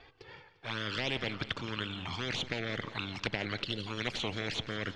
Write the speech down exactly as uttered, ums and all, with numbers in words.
آه غالبا بتكون الهورس باور تبع الماكينة هو نفسه الهورس باور